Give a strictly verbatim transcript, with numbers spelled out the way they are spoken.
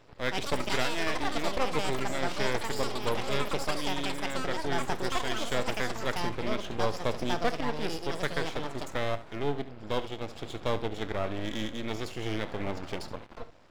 o jakieś tam granie i naprawdę powinno się, się bardzo dobrze. Czasami brakuje mi tego szczęścia, tak jak z Zakiem ten mecz chyba ostatni. Taki jest to taka siatkówka, lub dobrze nas przeczytał, dobrze grali i, i no zasłużyli na pewno na zwycięstwo.